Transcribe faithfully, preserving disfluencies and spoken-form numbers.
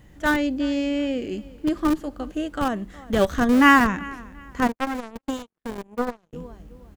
ใจดีมีความสุขกับพี่ก่อนเดี๋ยวครั้งหน้าทันต้องเลี้ยงพี่คืนด้วย